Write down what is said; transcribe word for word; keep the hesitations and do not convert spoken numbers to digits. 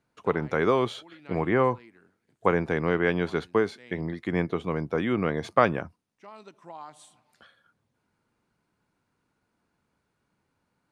cuarenta y dos y murió cuarenta y nueve años después, en mil quinientos noventa y uno, en España.